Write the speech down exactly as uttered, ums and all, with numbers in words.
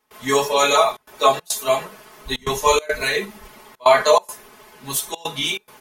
Eufaula comes from the Eufaula tribe, part of Muskogee